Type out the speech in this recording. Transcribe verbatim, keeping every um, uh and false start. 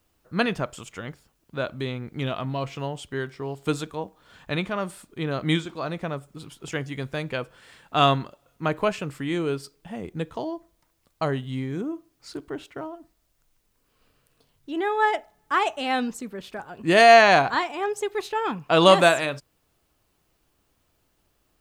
many types of strength, that being, you know, emotional, spiritual, physical, any kind of, you know, musical, any kind of strength you can think of. Um, my question for you is, hey, Nicole, are you super strong? You know what? I am super strong. Yeah. I am super strong. I love yes. that answer.